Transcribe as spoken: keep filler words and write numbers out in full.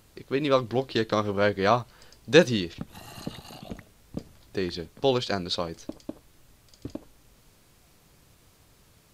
Ik weet niet welk blokje ik kan gebruiken. Ja, dit hier. Deze. Polished andesite.